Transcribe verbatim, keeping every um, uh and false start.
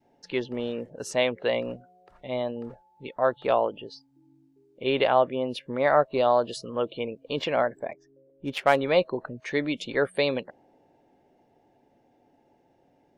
gives me the same thing. And the archaeologist. Aid Albion's premier archaeologist in locating ancient artifacts. Each find you make will contribute to your fame and